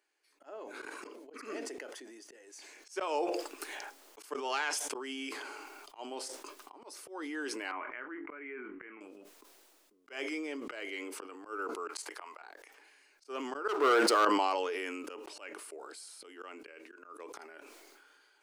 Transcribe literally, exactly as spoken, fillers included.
Oh, what's Mantic up to these days? So, for the last three, almost almost four years now, everybody has been begging and begging for the Murder Birds to come back. So the Murder Birds are a model in the Plague Force. So your undead, your Nurgle kind of